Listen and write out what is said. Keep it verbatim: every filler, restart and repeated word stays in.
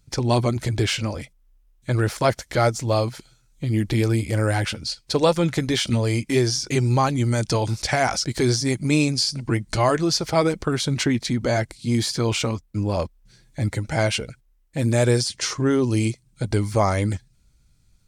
to love unconditionally and reflect God's love in your daily interactions. To love unconditionally is a monumental task because it means regardless of how that person treats you back, you still show them love and compassion. And that is truly a divine